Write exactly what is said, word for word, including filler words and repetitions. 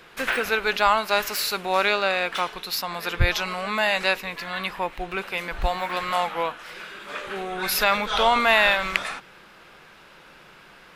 Ka Azerbejdžanu zaista su se borile kako to samo Azerbejdžan ume, definitivno njihova publika im je pomogla mnogo u svemu tome.